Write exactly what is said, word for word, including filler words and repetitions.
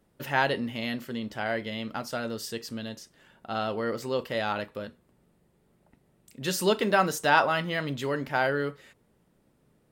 have had it in hand for the entire game outside of those six minutes uh, where it was a little chaotic. But just looking down the stat line here, I mean, Jordan Kyrou,